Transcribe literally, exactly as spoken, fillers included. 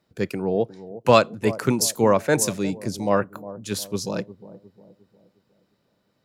pick and roll, but they couldn't score offensively because Mark just was like,